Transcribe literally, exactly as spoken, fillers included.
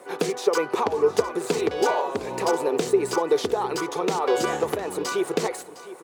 Featuring Paulo Doppel sieben. Tausend M Cs wollen das starten wie Tornados. Doch Fans im tiefe Text